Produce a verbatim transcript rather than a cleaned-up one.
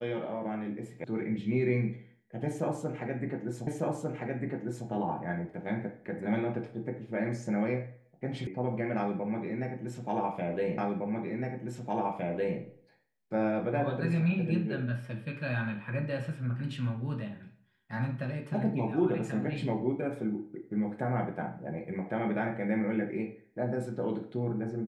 صغير اه عن الاسكاتور انجينيرنج. كانت لسه اصلا الحاجات دي كانت لسه لسه اصلا الحاجات دي كانت لسه طالعه، يعني انت فاهم. كانت كانت زمان لو انت تفتكر في ايام الثانويه ما كانش في طلب جامد على البرمجه لانها كانت لسه طالعه فعليا على البرمجه لانها كانت لسه طالعه فعليا. فبدات هو ده ادرس الحاجات جميل جدا، اللي بس الفكرة يعني الحاجات دي أساسا ما كانتش موجودة يعني. يعني أنت لقيتها كانت منين أو موجوده، بس قريتها ما كانتش منين؟ موجوده في الم- في المجتمع بتاعنا. يعني المجتمع بتاعنا كان دايما يقول لك ايه، لا ده لازم تبقى دكتور، لازم